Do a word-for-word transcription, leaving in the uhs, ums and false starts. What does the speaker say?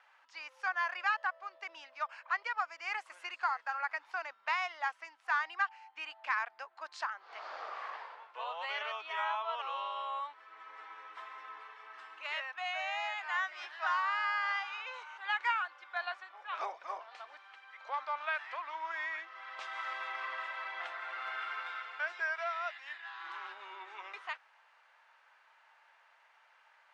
Sono arrivata a Ponte Milvio. Andiamo a vedere se si ricordano la canzone Bella senza anima di Riccardo Cocciante. Povero diavolo, che pena mi fai. La canti Bella senza anima. Oh, oh. Quando ho letto lui ed era di più.